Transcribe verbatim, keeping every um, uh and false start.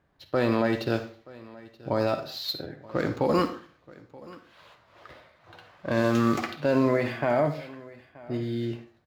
Explain later why that's uh, quite important. Um, then we have the